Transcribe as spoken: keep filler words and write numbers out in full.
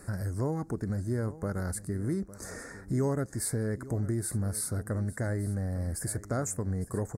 εδώ από την Αγία Παρασκευή. Η ώρα της εκπομπής μας κανονικά είναι στις επτά στο μικρόφωνο